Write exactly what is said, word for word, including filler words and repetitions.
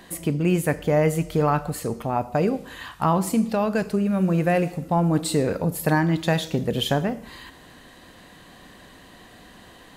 blizak jezik i lako se uklapaju, a osim toga tu imamo i veliku pomoć od strane Češke države.